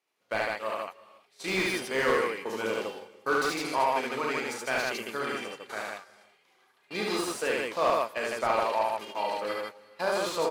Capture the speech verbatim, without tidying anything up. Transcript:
back up. She is very formidable. Her team's often winning and smashing tourneys of the past. Needless to say, Puff, as Battle often called her, has herself